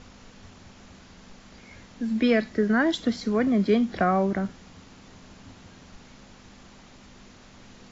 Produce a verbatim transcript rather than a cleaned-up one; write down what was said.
Сбер, ты знаешь, что сегодня день траура?